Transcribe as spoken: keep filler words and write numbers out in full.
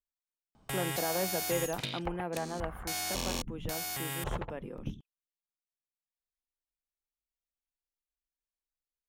L'entrada és de pedra amb una barana de fusta per pujar als pisos superiors.